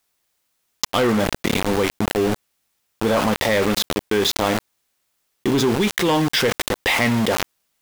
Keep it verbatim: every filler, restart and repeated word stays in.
I remember being away from home without my parents for the first time. It was a week-long trip to Pendle,